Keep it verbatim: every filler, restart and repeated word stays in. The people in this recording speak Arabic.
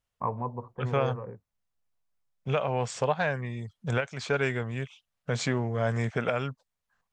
او مطبخ تاني، ولا ايه ف رايك؟ لا، هو الصراحة يعني الأكل الشرقي جميل، ماشي، ويعني في القلب.